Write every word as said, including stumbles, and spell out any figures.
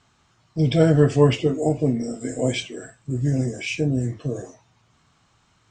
The diver forced it open of the oyster, revealing a shimmering pearl.